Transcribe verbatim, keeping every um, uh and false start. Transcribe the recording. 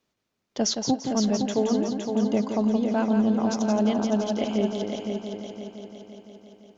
Das Cook von der Ton und der Comedy waren in Australien aber nicht erhältlich.